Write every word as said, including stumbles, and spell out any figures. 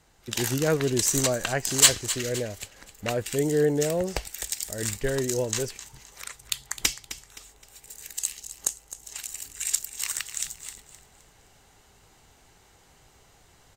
If you guys were to see my, actually you guys can see right now, my fingernails are dirty. Well, this,